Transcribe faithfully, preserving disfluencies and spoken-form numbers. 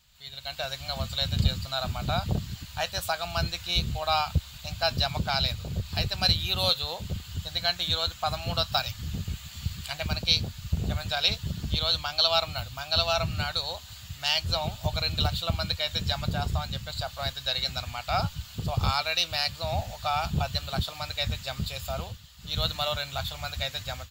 ఫీజుల కంటే అధికంగా వసూలు అయితే చేస్తున్నారన్నమాట. అయితే సగం మందికి కూడా ఇంకా జమ కాలేదు. అయితే మరి ఈరోజు, ఎందుకంటే ఈరోజు పదమూడో తారీఖు అంటే మనకి క్షమించాలి ఈరోజు మంగళవారం నాడు మంగళవారం నాడు మ్యాక్సిమం ఒక రెండు లక్షల మందికి అయితే జమ చేస్తామని చెప్పేసి చెప్పడం అయితే జరిగిందనమాట. సో ఆల్రెడీ మ్యాక్సిమం ఒక పద్దెనిమిది లక్షల మందికి అయితే జమ చేశారు. ఈరోజు మరో రెండు లక్షల మందికి అయితే జమ